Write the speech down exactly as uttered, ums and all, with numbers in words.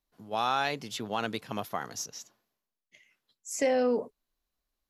Why did you want to become a pharmacist? So